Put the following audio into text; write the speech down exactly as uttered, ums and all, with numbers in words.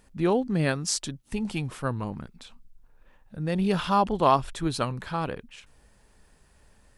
The old man stood thinking for a moment, and then he hobbled off to his own cottage.